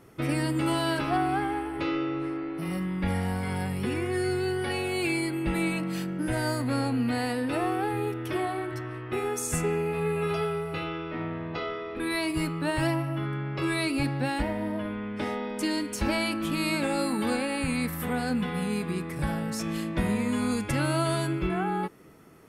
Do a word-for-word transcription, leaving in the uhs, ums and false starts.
Because you don't know